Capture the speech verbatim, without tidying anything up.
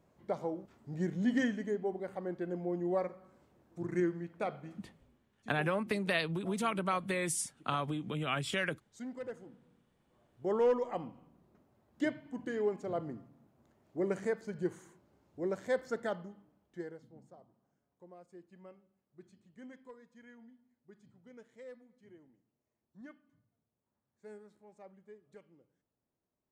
taxaw ngir liggéey liggéey boobu nga xamante ne moo ñu war pour réew mi tàbbi. And I don't think that we, we talked about this. Uh, we, you know, I shared a. suñ ko deful ba loolu am képp ku téye woon sa làmmiñ wala xeeb sa jëf wala xeeb sa kàddu tu es responsable. commencé ci man ba ci ki gën a kawe ci réew mi ba ci ku gën a xeebu ci réew mi ñëpp seen responsabilité jot na.